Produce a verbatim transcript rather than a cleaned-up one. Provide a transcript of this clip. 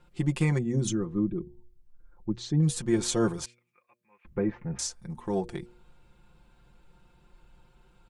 he became a user of voodoo, which seems to be a service of the utmost baseness and cruelty.